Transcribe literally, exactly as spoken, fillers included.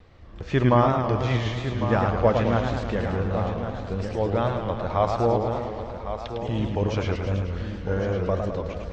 Firma do dziś kładzie nacisk jakby na ten slogan, na to hasło i porusza się w tym bardzo dobrze.